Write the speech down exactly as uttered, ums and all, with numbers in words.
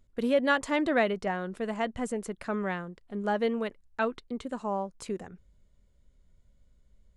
But he had not time to write it down, for the head peasants had come round, and Levin went out into the hall to them.